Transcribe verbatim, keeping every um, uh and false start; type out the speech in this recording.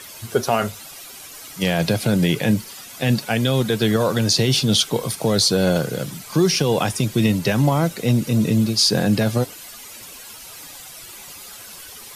the time. Yeah, definitely. And and I know that your organization is, of course, uh, crucial, I think, within Denmark in, in, in this endeavor.